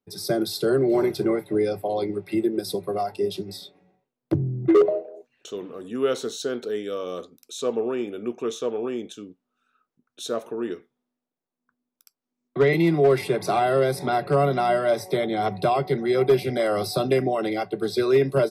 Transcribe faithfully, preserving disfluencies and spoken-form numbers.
to send a stern warning to North Korea following repeated missile provocations. So the U S has sent a uh, submarine, a nuclear submarine, to South Korea. Iranian warships I R S Macron and I R S Daniel have docked in Rio de Janeiro Sunday morning after Brazilian President